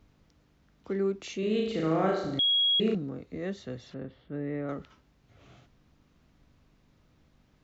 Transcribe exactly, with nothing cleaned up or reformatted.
включить разные фильмы ссср